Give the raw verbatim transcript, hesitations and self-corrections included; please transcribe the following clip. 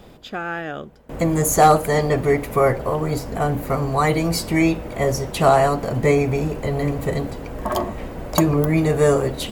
Child. In the south end of Bridgeport, always down from Whiting Street as a child, a baby, an infant, to Marina Village.